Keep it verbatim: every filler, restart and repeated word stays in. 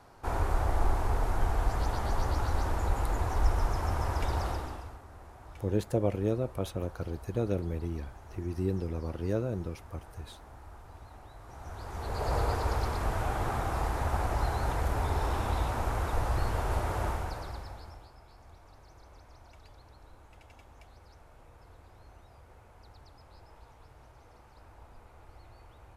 Por esta barriada pasa la carretera de Almería, dividiendo la barriada en dos partes.